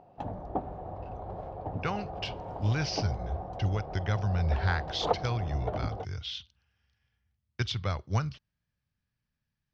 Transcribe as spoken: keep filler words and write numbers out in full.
Don't listen to what the government hacks tell you about this. It's about one thing.